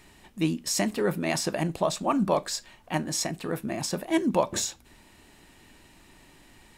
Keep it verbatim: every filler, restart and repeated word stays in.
the center of mass of n plus one books and the center of mass of n books.